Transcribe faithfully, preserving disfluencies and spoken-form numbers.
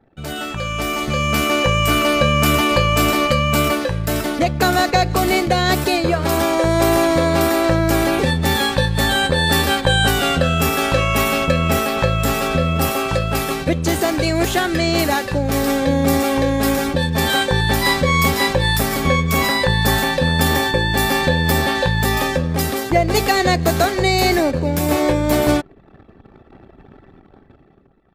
ఎక్కవగా కొనిందాకియో Bitte sandi un chamiraku Yanni kana ko tonne nu ku